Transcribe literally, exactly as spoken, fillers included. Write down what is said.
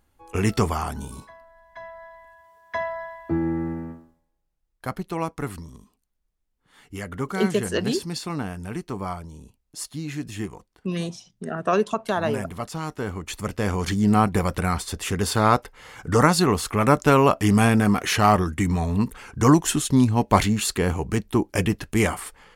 Litování. Kapitola první. Jak dokáže nesmyslné nelitování stížit život? Dne dvacátého čtvrtého října devatenáct set šedesát dorazil skladatel jménem Charles Dumont do luxusního pařížského bytu Edith Piaf,